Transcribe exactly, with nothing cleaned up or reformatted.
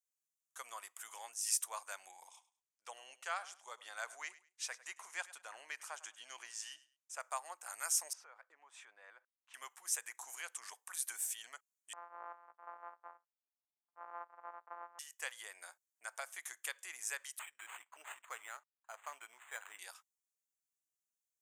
comme dans les plus grandes histoires d'amour. Dans mon cas, je dois bien l'avouer, chaque découverte d'un long métrage de Dino Risi s'apparente à un ascenseur émotionnel qui me pousse à découvrir toujours plus de films. L'italienne n'a pas fait que capter les habitudes de ses concitoyens afin de nous faire rire.